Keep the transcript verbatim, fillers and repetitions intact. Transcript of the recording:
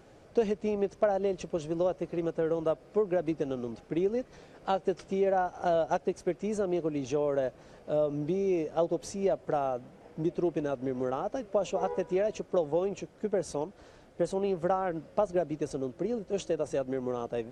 të hetimit paralel që po zhvillohet te krimet e rënda për grabitjen e nëntë prillit, akte të tjera, akte ekspertiza mjekoligjore mbi autopsia pra mbi trupin e Admir Muratajt, po ashtu akte tjera që provojnë që ky person, personi i vrarë pas grabitjes së nëntë prillit, është tetasi Admir Murataj.